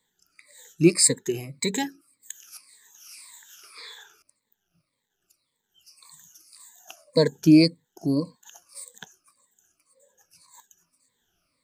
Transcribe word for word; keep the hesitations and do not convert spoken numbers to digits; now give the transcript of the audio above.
लिख सकते हैं। ठीक है, प्रत्येक को